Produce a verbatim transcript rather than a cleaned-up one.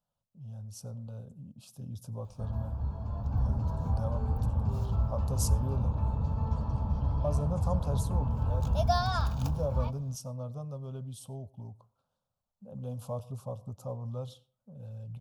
Yani seninle işte irtibatlarını e, devam ettiriyorlar. Hatta seviyorlar yani. Bazen de tam tersi oluyor. Eğer iyi davrandığın insanlardan da böyle bir soğukluk, ne bileyim farklı farklı tavırlar e,